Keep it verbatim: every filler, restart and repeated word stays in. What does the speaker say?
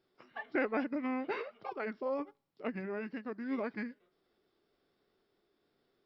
Never mind, no, no, because I saw. Okay, well, you can continue talking.